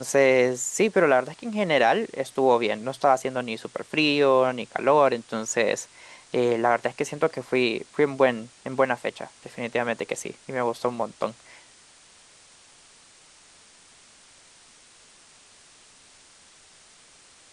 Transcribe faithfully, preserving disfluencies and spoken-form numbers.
Entonces, sí, pero la verdad es que en general estuvo bien. No estaba haciendo ni súper frío, ni calor. Entonces, eh, la verdad es que siento que fui, fui en buen, en buena fecha. Definitivamente que sí. Y me gustó un montón.